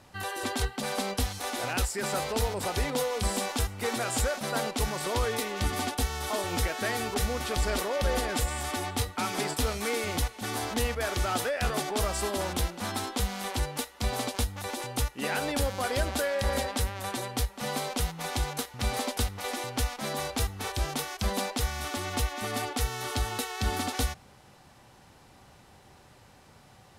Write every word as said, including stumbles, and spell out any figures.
Gracias a todos los amigos que me aceptan como soy, aunque tengo muchos errores, han visto en mí mi verdadero corazón. Y ánimo, pariente.